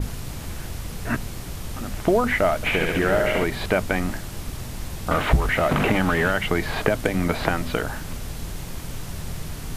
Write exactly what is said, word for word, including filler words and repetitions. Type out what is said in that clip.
On a four-shot tip, you're actually stepping, or a four-shot camera, you're actually stepping the sensor.